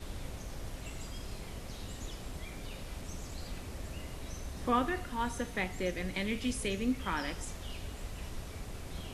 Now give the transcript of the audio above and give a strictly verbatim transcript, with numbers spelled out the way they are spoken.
For other cost-effective and energy-saving products,